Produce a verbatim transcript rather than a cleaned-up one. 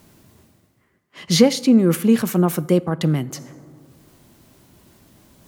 zestien uur vliegen vanaf het departement.